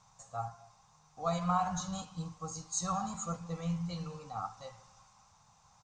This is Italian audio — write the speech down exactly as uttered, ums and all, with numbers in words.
o ai margini in posizioni fortemente illuminate.